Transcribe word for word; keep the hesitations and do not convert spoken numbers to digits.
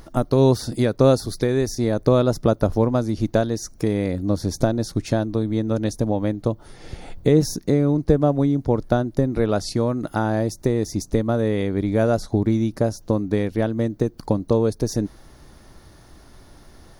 a todos y a todas ustedes y a todas las plataformas digitales que nos están escuchando y viendo en este momento. Es eh, un tema muy importante en relación a este sistema de brigadas jurídicas, donde realmente con todo este sentido